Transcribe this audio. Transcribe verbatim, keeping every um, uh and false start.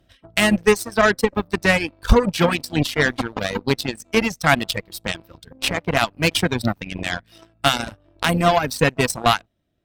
And this is our tip of the day, co-jointly shared your way, which is, it is time to check your spam filter. Check it out. Make sure there's nothing in there. Uh, I know I've said this a lot